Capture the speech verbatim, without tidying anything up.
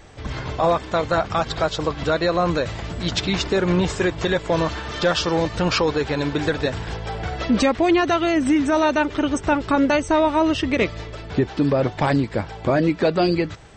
Алактарда ачкачылык жарыяланды. Ички иштер министри телефону жашыруун тыңшоодо экенин билдирди. Жапониядагы зилзаладан Кыргызстан кандай сабак алышы керек? Кептин баары паника. Паникадан кет.